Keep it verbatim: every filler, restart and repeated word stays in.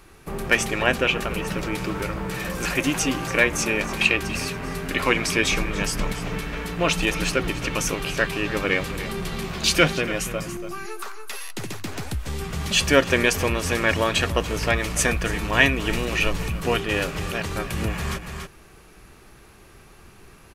Поснимать даже там, если вы ютубер. Заходите, играйте, общайтесь. Переходим к следующему месту. Можете, если что, перейти по ссылке, как я и говорил. Четвертое место. Четвертое место у нас занимает лаунчер под названием Century Mine. Ему уже более, наверное, ну,